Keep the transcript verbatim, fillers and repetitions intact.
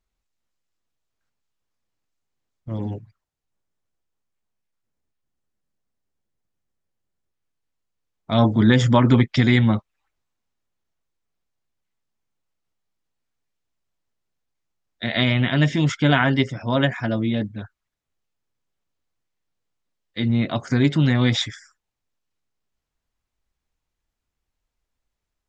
اه. اه، جلاش برضو بالكريمة. آه، يعني انا في مشكلة عندي في حوار الحلويات ده، ان اكتريته نواشف.